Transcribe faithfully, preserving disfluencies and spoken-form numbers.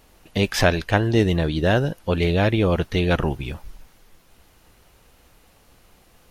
Ex Alcalde de Navidad: Olegario Ortega Rubio.